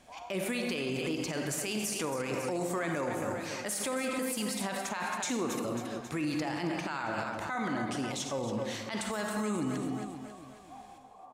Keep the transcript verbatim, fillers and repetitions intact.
Every day they tell the same story over and over, a story that seems to have trapped two of them, Breda and Clara, permanently at home and to have ruined them.